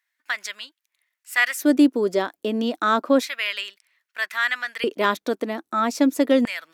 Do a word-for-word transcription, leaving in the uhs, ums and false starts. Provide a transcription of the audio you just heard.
പഞ്ചമി, സരസ്വതി പൂജ എന്നീ ആഘോഷവേളയിൽ പ്രധാനമന്ത്രി രാഷ്ട്രത്തിന് ആശംസകൾ നേർന്നു.